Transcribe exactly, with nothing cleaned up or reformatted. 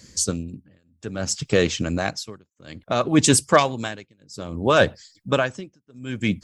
and domestication and that sort of thing, uh, which is problematic in its own way. But I think that the movie